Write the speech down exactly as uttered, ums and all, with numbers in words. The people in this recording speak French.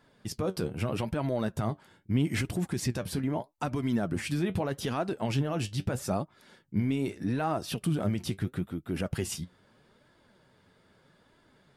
spot, j'en, j'en perds mon latin, mais je trouve que c'est absolument abominable. Je suis désolé pour la tirade, en général je dis pas ça, mais là, surtout un métier que, que, que, que j'apprécie.